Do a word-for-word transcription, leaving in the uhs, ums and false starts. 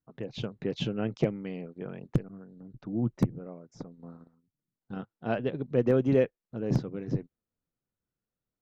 Ma piacciono, piacciono anche a me, ovviamente, non, non tutti, però insomma. Ah, ah, de- beh, devo dire adesso, per esempio.